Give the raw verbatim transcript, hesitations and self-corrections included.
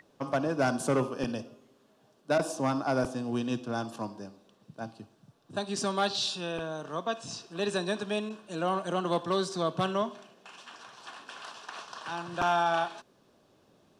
companies and sort of any. That's one other thing we need to learn from them. Thank you. Thank you so much, uh, Robert. Ladies and gentlemen, a round, a round of applause to our panel. And uh,